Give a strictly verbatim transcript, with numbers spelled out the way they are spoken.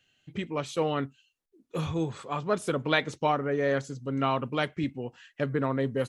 people are showing, oh, I was about to say the blackest part of their asses, but no, the black people have been on their best